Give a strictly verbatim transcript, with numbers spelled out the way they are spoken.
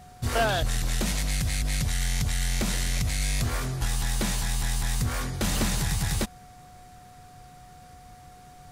Bruh.